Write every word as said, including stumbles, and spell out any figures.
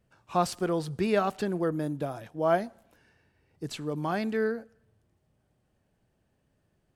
Hospitals be often where men die. Why? It's a reminder